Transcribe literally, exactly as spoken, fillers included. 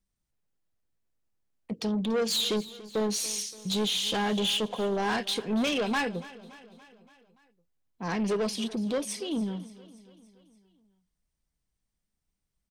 Então, duas xícaras de chá de chocolate, meio amargo? Ai, mas eu gosto de tudo docinho.